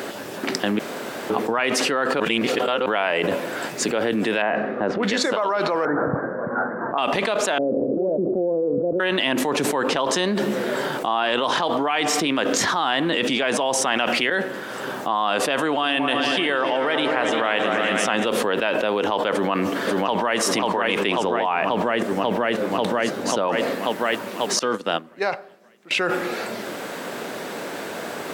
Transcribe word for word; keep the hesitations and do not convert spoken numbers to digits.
And we rides Q R code ride. So go ahead and do that. As What'd you say about rides already? Uh, pickups at four two four Veteran and four two four Kelton. Uh, it'll help Rides team a ton if you guys all sign up here. Uh, if everyone here already has a ride and, and signs up for it, that, that would help everyone, everyone help Rides team coordinate things a lot. Help Rides, help Rides, help Rides, so help Rides, help serve them. Yeah, for sure.